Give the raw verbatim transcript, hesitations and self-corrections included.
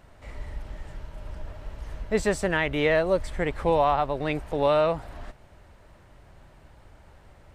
It's just an idea. It looks pretty cool. I'll have a link below.